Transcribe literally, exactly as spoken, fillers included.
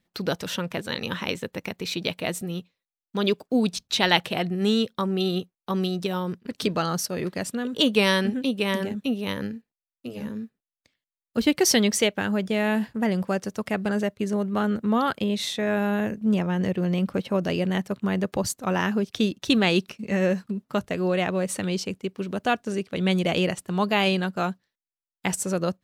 tudatosan kezelni a helyzeteket, és igyekezni mondjuk úgy cselekedni, ami, ami így a... Kibalanszoljuk ezt, nem? Igen, uh-huh. igen, igen, igen, igen. Úgyhogy köszönjük szépen, hogy velünk voltatok ebben az epizódban ma, és uh, nyilván örülnénk, hogy odaírnátok majd a poszt alá, hogy ki, ki melyik uh, kategóriába vagy személyiségtípusba tartozik, vagy mennyire érezte magáénak a, ezt az adott